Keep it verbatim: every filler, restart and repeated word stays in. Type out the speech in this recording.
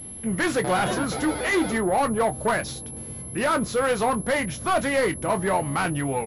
Invisiglasses to aid you on your quest. The answer is on page thirty-eight of your manual.